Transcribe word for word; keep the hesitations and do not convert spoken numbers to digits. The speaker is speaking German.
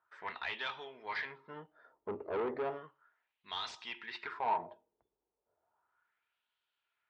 von Idaho, Washington und Oregon maßgeblich geformt.